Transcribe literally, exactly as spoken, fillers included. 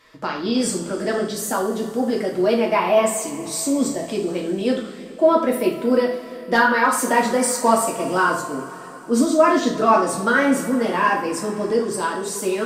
No país, um programa de saúde pública do N H S, o SUS daqui do Reino Unido, com a prefeitura da maior cidade da Escócia, que é Glasgow. Os usuários de drogas mais vulneráveis vão poder usar o centro